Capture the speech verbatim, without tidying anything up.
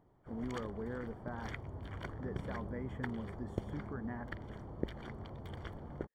And we were aware of the fact that salvation was this supernatural